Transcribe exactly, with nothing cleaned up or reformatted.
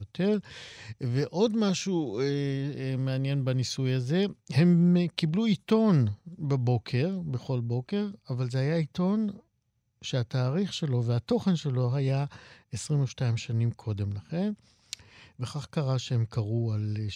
יותר. ועוד משהו אה, אה, מעניין בניסוי הזה, הם קיבלו עיתון בבוקר, בכל בוקר, אבל זה היה עיתון שהתאריך שלו והתוכן שלו היה עשרים ושתיים שנים קודם לכן, וכך קרה שהם קראו על